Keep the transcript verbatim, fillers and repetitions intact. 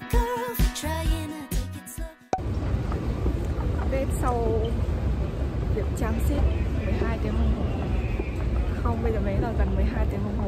Bếp sau việc trang ship mười hai tiếng đồng hồ. Không, bây giờ mấy giờ gần mười hai tiếng đồng hồ